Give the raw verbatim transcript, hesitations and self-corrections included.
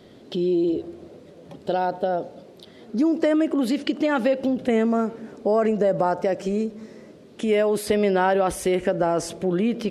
que trata de um tema, inclusive, que tem a ver com um tema ora em debate aqui, que é o seminário acerca das políticas